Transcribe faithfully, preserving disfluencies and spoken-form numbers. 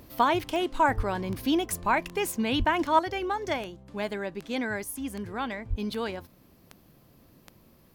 five K Park Run in Phoenix Park this May Bank Holiday Monday. Whether a beginner or seasoned runner, enjoy a